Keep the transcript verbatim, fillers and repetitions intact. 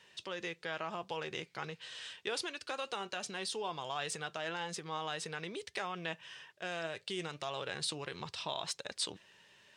politiikkaa ja rahapolitiikkaa, niin jos me nyt katsotaan tässä näin suomalaisina tai länsimaalaisina, niin mitkä on ne ö, Kiinan talouden suurimmat haasteet sun?